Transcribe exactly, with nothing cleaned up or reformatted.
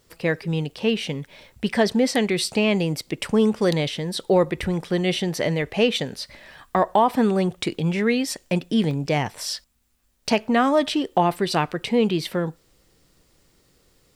care communication because misunderstandings between clinicians or between clinicians and their patients are often linked to injuries and even deaths. Technology offers opportunities for